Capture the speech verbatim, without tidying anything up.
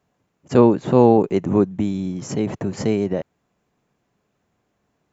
So so it would be safe to say that